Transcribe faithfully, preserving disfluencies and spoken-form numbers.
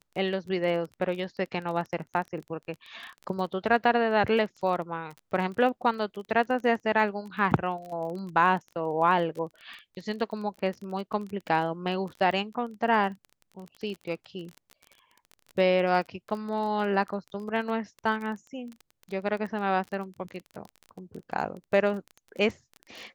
en los videos, pero yo sé que no va a ser fácil porque como tú tratar de darle forma, por ejemplo, cuando tú tratas de hacer algún jarrón o un vaso o algo, yo siento como que es muy complicado. Me gustaría encontrar un sitio aquí, pero aquí como la costumbre no es tan así, yo creo que se me va a hacer un poquito complicado, pero es